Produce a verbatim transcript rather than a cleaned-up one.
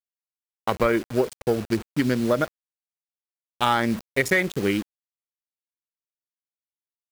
about what's called the human limit. And essentially,